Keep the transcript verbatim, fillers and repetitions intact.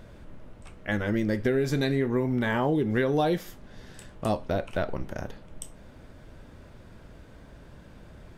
And I mean, like, there isn't any room now in real life. Oh, that, that went bad.